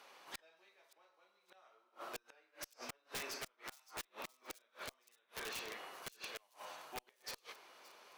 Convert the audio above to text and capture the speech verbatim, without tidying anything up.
then we're going to, when, when we know the dates and when things are going to be happening, and when we're going to be coming in and finishing, finishing off, we'll get in touch with you.